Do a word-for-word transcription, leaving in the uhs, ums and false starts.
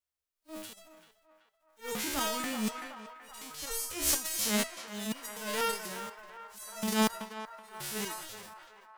Elle occupe un rôle unique, une pièce essentielle de la mise en valeur des œuvres.